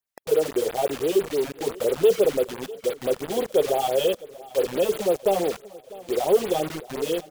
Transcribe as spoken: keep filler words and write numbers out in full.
व्यवहार है जो उनको डरने पर मजबूर मजबूर कर रहा है। और मैं समझता हूँ कि राहुल गांधी जी ने